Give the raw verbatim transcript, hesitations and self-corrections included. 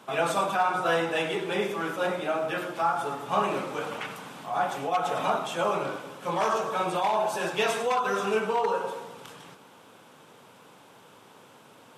You know, sometimes they, they get me through things, you know, different types of hunting equipment. All right, you watch a hunt show and a commercial comes on and says, guess what? There's a new bullet.